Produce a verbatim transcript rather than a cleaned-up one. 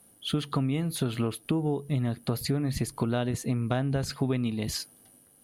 Sus comienzos los tuvo en actuaciones escolares en bandas juveniles.